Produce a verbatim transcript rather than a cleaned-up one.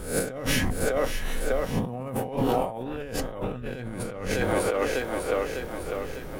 Nå må vi få alle redskapene til huset.